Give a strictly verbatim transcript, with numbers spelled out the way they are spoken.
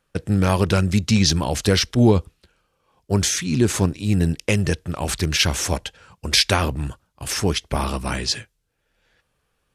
Mördern wie diesem auf der Spur, und viele von ihnen endeten auf dem Schafott und starben auf furchtbare Weise.